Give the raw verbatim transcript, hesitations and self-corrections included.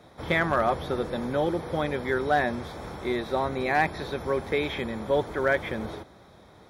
camera up so that the nodal point of your lens is on the axis of rotation in both directions.